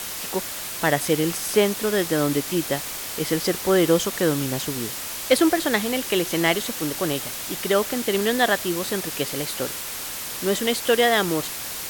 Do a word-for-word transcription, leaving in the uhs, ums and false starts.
para ser el centro desde donde Tita es el ser poderoso que domina su vida. Es un personaje en el que el escenario se funde con ella, y creo que en términos narrativos enriquece la historia. No es una historia de amor